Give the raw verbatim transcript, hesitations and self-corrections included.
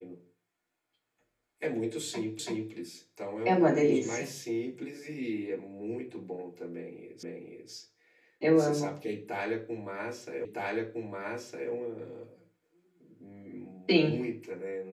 É muito simples, simples. Então é É um uma dos mais delícia. simples e é muito bom também esse. Bem esse. E Eu você sabe amo. que a Itália com massa, a Itália com massa é uma Sim. muita, né?